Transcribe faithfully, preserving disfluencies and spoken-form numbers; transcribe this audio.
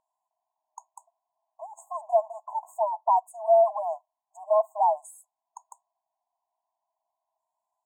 Which food dem dey cook for party well well? Jollof rice.